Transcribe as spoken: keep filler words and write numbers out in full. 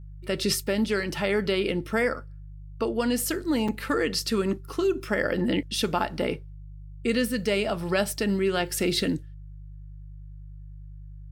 that you spend your entire day in prayer, but one is certainly encouraged to include prayer in the Shabbat day. It is a day of rest and relaxation.